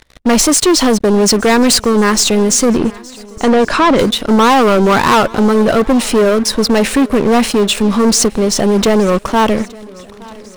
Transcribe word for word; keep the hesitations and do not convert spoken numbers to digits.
My sister's husband was a grammar school master in the city, and their cottage, a mile or more out among the open fields, was my frequent refuge from homesickness and the general clatter.